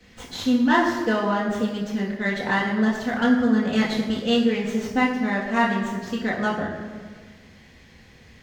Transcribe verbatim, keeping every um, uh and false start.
She must go on seeming to encourage Adam, lest her uncle and aunt should be angry and suspect her of having some secret lover.